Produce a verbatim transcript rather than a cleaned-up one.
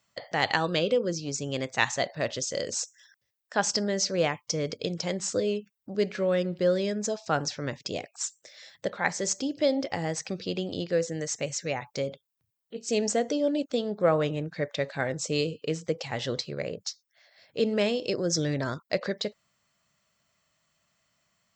that Almeida was using in its asset purchases. Customers reacted intensely, withdrawing billions of funds from F T X. The crisis deepened as competing egos in the space reacted. It seems that the only thing growing in cryptocurrency is the casualty rate. In May, it was Luna, a crypto